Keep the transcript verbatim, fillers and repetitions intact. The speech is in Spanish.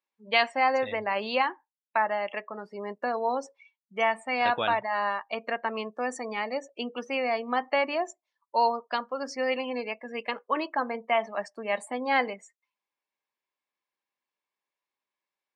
ya sea desde sí. la I A para el reconocimiento de voz, ya sea para el tratamiento de señales, inclusive hay materias o campos de estudio de la ingeniería que se dedican únicamente a eso, a estudiar señales.